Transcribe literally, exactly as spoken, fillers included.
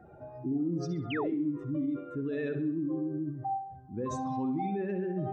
und sie weint mit Tränen, west Cholile